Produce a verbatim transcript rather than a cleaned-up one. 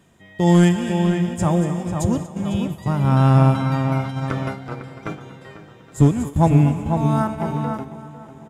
tôi cháu chút và xuống phòng phòng